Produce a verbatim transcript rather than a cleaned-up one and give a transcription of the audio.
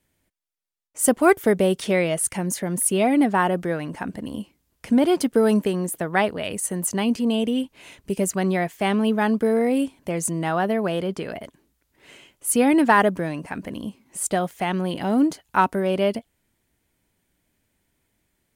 Support for Bay Curious comes from Sierra Nevada Brewing Company, committed to brewing things the right way since nineteen eighty, because when you're a family-run brewery, there's no other way to do it. Sierra Nevada Brewing Company, still family-owned, operated,